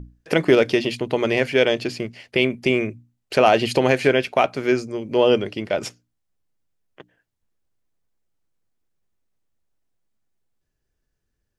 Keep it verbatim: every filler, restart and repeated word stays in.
Tranquilo, aqui a gente não toma nem refrigerante, assim. Tem, tem, sei lá, a gente toma refrigerante quatro vezes no, no ano aqui em casa.